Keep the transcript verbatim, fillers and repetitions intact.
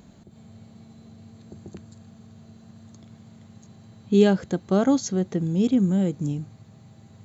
яхта парус в этом мире мы одни